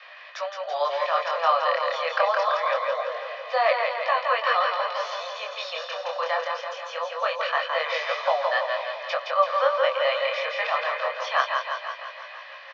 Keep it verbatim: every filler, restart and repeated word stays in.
中国非常重要的一些高层人物在人大会堂同习近平中国国家主席进行会谈的时候呢，整个氛围呢也是非常的融洽。